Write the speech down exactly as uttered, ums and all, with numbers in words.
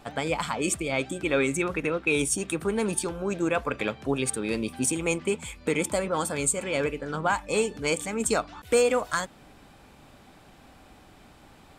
batalla a este de aquí, que lo vencimos, que tengo que decir que fue una misión muy dura porque los puzzles estuvieron difícilmente, pero esta vez vamos a vencerlo y a ver qué tal nos va en nuestra misión. Pero antes